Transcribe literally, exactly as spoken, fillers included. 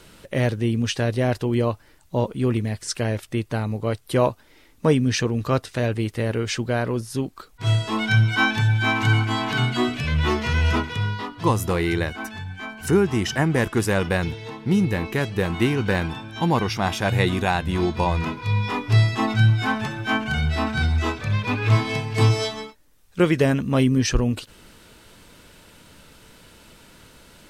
erdélyi mustárgyártója, a Jolimex Kft. Támogatja. Mai műsorunkat felvételről sugározzuk. Gazdaélet. Föld és ember közelben, minden kedden délben, a Marosvásárhelyi Rádióban. Röviden mai műsorunk